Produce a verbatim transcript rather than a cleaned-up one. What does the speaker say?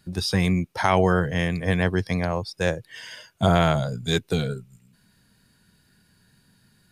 the same power and, and everything else that uh, that the